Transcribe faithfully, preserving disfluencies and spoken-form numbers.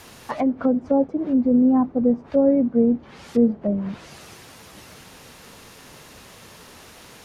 and consulting engineer for the Story Bridge, Brisbane.